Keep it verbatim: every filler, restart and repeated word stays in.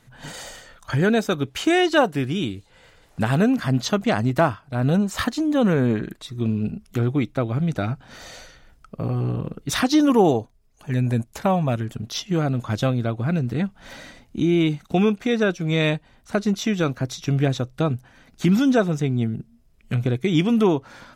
관련해서 그 피해자들이 나는 간첩이 아니다라는 사진전을 지금 열고 있다고 합니다. 어, 사진으로 관련된 트라우마를 좀 치유하는 과정이라고 하는데요. 이 고문 피해자 중에 사진 치유전 같이 준비하셨던 김순자 선생님 연결할게요. 이분도